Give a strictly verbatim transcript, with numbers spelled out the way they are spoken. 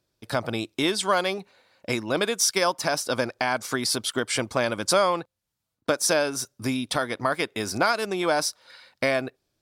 The company is running a limited-scale test of an ad-free subscription plan of its own, but says the target market is not in the U S, and